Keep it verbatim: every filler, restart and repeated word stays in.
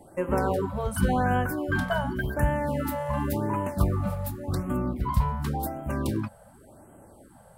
Leva o rosário da fé.